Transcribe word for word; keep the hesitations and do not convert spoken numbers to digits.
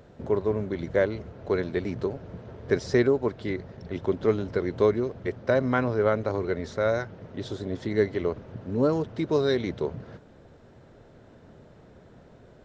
cordón umbilical con el delito. Tercero, porque el control del territorio está en manos de bandas organizadas y eso significa que los nuevos tipos de delitos